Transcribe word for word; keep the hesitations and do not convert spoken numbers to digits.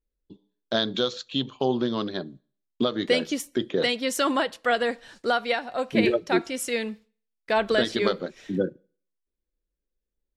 and just keep holding on him. Love you guys. Thank you. Take care. Thank you so much, brother. Love ya. Okay. Talk to you soon. God bless you. Thank you. Bye-bye. Bye.